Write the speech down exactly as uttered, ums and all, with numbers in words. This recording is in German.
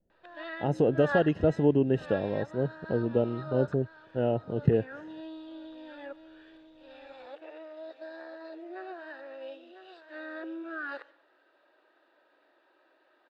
Achso, das war die Klasse, wo du nicht da warst, ne? Also dann neunzehn. Ja, okay.